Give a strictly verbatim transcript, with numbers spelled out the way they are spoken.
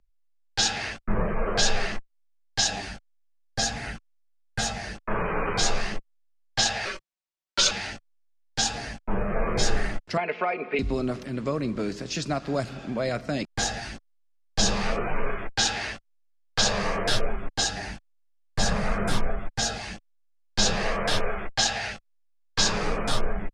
Trying to frighten people in the, in the voting booth. That's just not the way, the way I think.